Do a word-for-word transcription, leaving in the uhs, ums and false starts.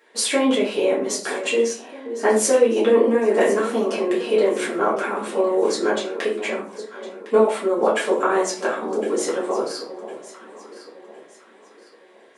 A stranger here, Miss Patches, and so you don't know that nothing can be hidden from our powerful Lord's magic picture, nor from the watchful eyes of the humble Wizard of Oz.